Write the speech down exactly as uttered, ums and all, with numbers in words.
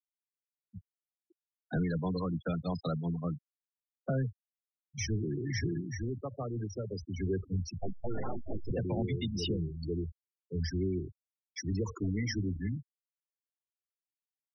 Ah oui, la banderole, il fait référence à la banderole. Ah oui. Je ne vais pas parler de ça parce que je vais être un petit peu trop. Il n'a pas envie d'émission. Donc je vais, je vais dire que oui, je l'ai vu.